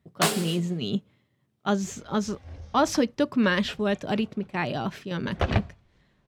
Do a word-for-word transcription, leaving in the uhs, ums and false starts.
nézni. Az, az, az, hogy tök más volt a ritmikája a filmeknek.